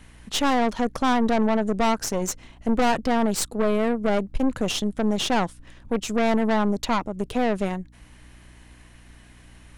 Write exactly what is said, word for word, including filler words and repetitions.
A child had climbed on one of the boxes and brought down a square red pincushion from the shelf, which ran around the top of the caravan.